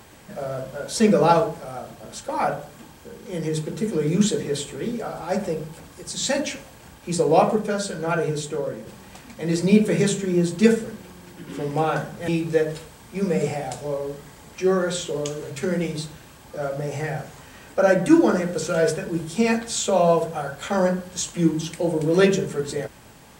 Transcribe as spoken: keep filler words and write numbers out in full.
uh, single out uh, Scott in his particular use of history. Uh, I think it's essential. He's a law professor, not a historian. And his need for history is different from mine, and the need that you may have, or jurists or attorneys uh, may have. But I do want to emphasize that we can't solve our current disputes over religion, for example.